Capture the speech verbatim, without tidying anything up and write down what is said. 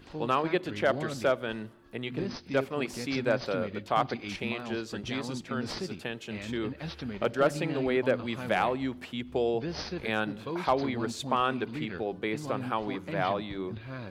Well, now we get to chapter seven, and you can definitely see that the, the topic changes, and Jesus turns his attention to addressing the way that we value people and how we respond to people based on how we value